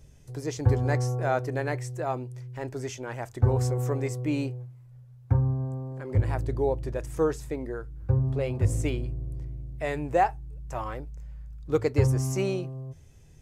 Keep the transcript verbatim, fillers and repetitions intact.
position to the next uh, to the next um, hand position I have to go. So from this B, I'm gonna have to go up to that first finger playing the C, and that time, look at this, the C